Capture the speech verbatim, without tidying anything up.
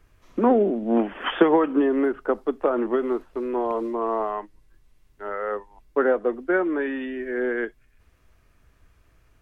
Ну, сьогодні низка питань винесено на е, порядок денний.